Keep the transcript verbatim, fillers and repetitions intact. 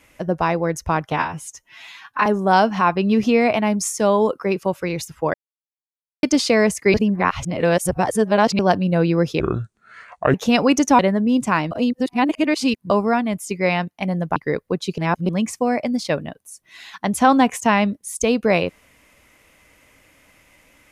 the Bywords podcast. I love having you here, and I'm so grateful for your support. I get to share a screen to let me know you were here. I can't wait to talk. In the meantime, you can get her sheet over on Instagram and in the group, which you can have links for in the show notes. Until next time, stay brave.